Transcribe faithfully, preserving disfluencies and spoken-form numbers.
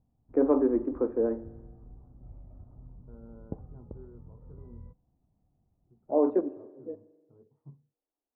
Quelles sont tes équipes préférées? euh, C'est un peu Barcelone. Ah, ok.